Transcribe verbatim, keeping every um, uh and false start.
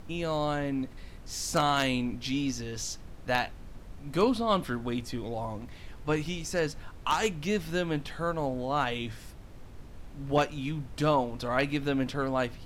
neon sign Jesus that goes on for way too long. But he says, I give them eternal life, what you don't, or I give them eternal life,